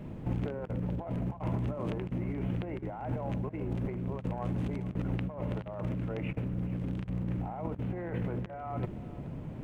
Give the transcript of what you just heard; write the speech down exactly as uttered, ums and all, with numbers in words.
to what possibilities do you see? I don't believe people are going to be for compulsory arbitration. I would seriously doubt it.